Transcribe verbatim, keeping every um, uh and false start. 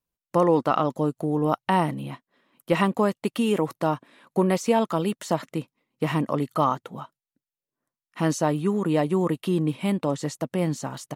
Polulta alkoi kuulua ääniä, ja hän koetti kiiruhtaa, kunnes jalka lipsahti ja hän oli kaatua. Hän sai juuri ja juuri kiinni hentoisesta pensaasta,